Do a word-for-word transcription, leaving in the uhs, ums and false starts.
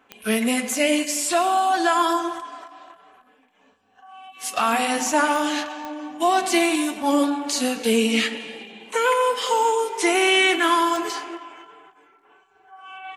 When it takes so long, fires out, what do you want to be? Now I'm holding on.